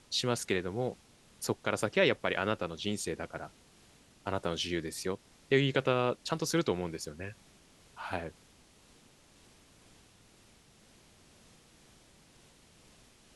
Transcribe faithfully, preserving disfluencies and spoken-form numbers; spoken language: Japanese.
しますけれども、そこから先はやっぱりあなたの人生だから、あなたの自由ですよっていう言い方ちゃんとすると思うんですよね。はい。